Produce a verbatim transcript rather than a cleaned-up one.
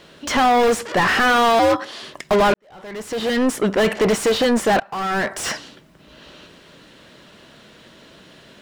details, the how, a lot of the other decisions, like the decisions that aren't